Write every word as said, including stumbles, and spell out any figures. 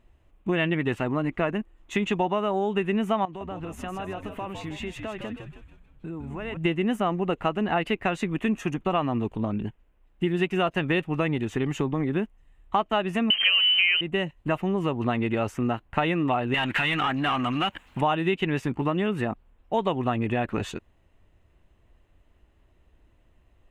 Bu önemli bir detay. Buna dikkat edin. Çünkü baba ve oğul dediğiniz zaman doğrudan Hristiyanlar yatıp varmış gibi bir şey çıkarken velet dediğiniz zaman burada kadın erkek karışık bütün çocuklar anlamda kullanılıyor. Dilimizdeki zaten velet buradan geliyor, söylemiş olduğum gibi. Hatta bizim bir de lafımız da buradan geliyor aslında. Kayın valide, yani kayın anne anlamında valide kelimesini kullanıyoruz ya. O da buradan geliyor arkadaşlar.